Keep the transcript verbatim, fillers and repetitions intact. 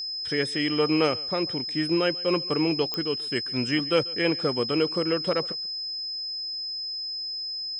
Presiya ýyllaryna pan-turkizmni aýplanyp bir ming dokuz ýüz otuz sekizinji ýylda N K B-dan ökerler tarapy